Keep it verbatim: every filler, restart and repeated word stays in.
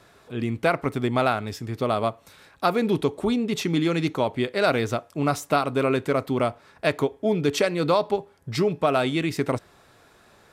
l'interprete dei Malanni si intitolava, ha venduto quindici milioni di copie e l'ha resa una star della letteratura. Ecco, un decennio dopo, Jhumpa Lahiri si è trasformato